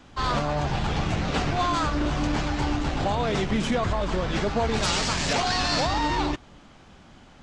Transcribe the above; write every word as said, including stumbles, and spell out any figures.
啊！哇！黄伟，你必须要告诉我，你跟波丽哪儿买的？哇！